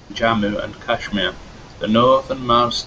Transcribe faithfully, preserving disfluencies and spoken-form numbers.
Jammu and Kashmir, the northernmost